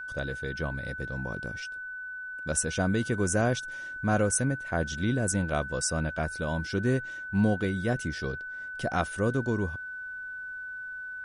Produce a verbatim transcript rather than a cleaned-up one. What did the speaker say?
مختلف جامعه به دنبال داشت. و سه‌شنبه‌ای که گذشت مراسم تجلیل از این غواصان قتل عام شده موقعیتی شد که افراد و گروه